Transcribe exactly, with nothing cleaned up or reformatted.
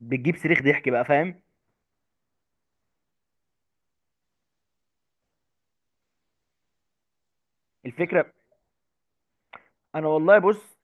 بتجيب صريخ ضحك بقى، فاهم؟ الفكره، انا والله بص،